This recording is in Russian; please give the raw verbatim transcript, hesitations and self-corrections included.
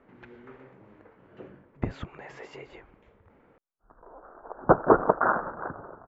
Безумные соседи.